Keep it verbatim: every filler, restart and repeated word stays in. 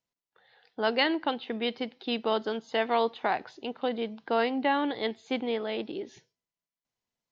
Logan contributed keyboards on several tracks, including "Going Down" and "Sydney Ladies".